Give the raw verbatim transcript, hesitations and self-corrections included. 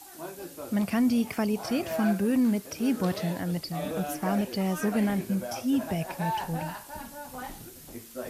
Man kann die Qualität von Böden mit Teebeuteln ermitteln, und zwar mit der sogenannten Tea-Bag-Methode.